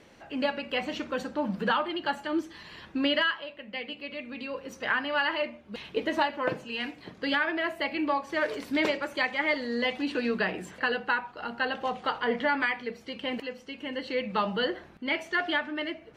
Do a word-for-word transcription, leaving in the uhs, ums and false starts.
India पे कैसे ship कर सकते हो विदाउट एनी कस्टम्स। मेरा एक डेडिकेटेड वीडियो इस पे आने वाला है। इतने सारे प्रोडक्ट्स लिए हैं। तो यहाँ पे मेरा सेकंड बॉक्स है और इसमें मेरे पास क्या क्या है let me show you guys. Colour pop colour pop का अल्ट्रा मैट लिपस्टिक है लिपस्टिक है in the shade bumble. Next up यहाँ पे मैंने